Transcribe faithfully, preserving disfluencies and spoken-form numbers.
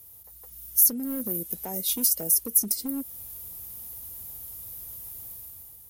Similarly, the Byakushita splits into two